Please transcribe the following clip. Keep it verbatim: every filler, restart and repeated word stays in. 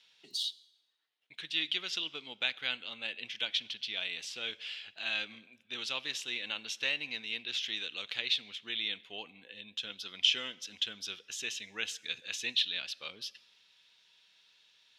Could you give us a little bit more background on that introduction to G I S? So um, there was obviously an understanding in the industry that location was really important in terms of insurance, in terms of assessing risk, essentially, I suppose.